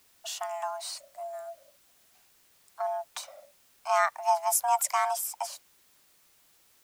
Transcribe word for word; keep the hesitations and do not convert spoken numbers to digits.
schon los, genau. Und ja, wir wissen jetzt gar nicht, ich